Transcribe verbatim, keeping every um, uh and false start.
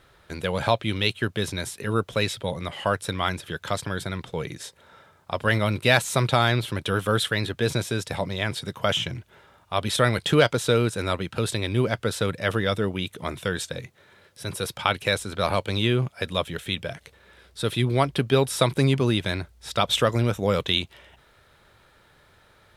and that will help you make your business irreplaceable in the hearts and minds of your customers and employees. I'll bring on guests sometimes from a diverse range of businesses to help me answer the question. I'll be starting with two episodes, and I'll be posting a new episode every other week on Thursday. Since this podcast is about helping you, I'd love your feedback. So if you want to build something you believe in, stop struggling with loyalty,